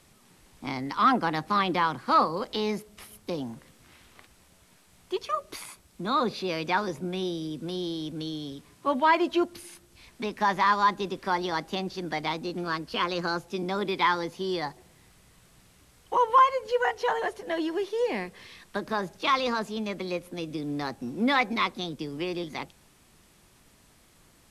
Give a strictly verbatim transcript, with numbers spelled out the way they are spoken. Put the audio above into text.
And I'm gonna find out who is psting. Did you pst? No, Sherry, that was me, me, me. Well, why did you pst? Because I wanted to call your attention, but I didn't want Charlie Horse to know that I was here. Well, why did you want Charlie Horse to know you were here? Because Charlie Horse, he never lets me do nothing. Nothing I can't do, really. Like